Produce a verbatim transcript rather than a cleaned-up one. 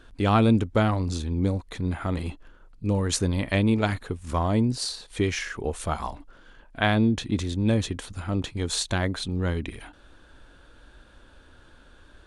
The island abounds in milk and honey, nor is there any lack of vines, fish, or fowl, and it is noted for the hunting of stags and roe deer.